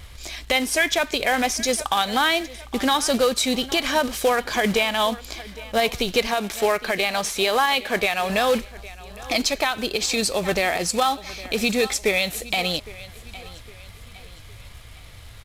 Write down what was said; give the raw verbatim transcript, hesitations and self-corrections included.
Then search up the error messages online. You can also go to the GitHub for Cardano, like the GitHub for Cardano C L I, Cardano Node, and check out the issues over there as well if you do experience any